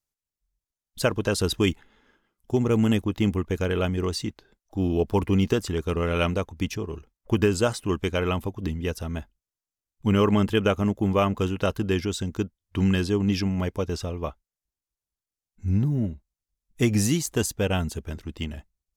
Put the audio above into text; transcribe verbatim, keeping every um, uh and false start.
S-ar putea să spui, cum rămâne cu timpul pe care l-am irosit, cu oportunitățile cărora le-am dat cu piciorul, cu dezastrul pe care l-am făcut din viața mea? Uneori mă întreb dacă nu cumva am căzut atât de jos încât Dumnezeu nici nu mă mai poate salva. Nu! Există speranță pentru tine.